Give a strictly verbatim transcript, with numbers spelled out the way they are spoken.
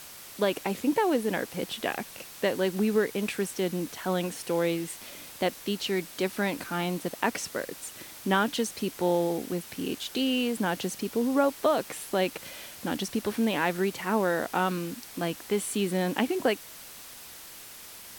like, I think that was in our pitch deck, that, like, we were interested in telling stories that featured different kinds of experts, not just people with P H Ds, not just people who wrote books, like, not just people from the ivory tower. Um, like, this season, I think, like,